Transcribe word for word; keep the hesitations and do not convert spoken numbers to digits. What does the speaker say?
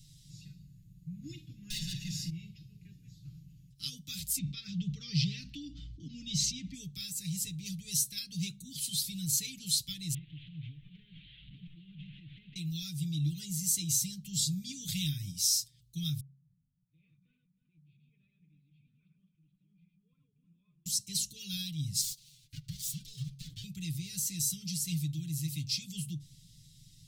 muito mais eficiente do que do Estado. Ao participar do projeto, o município passa a receber do Estado recursos financeiros para execução de obras no valor de sessenta e nove milhões e seiscentos mil reais. Com a escolares. Quem prevê a cessão de servidores efetivos do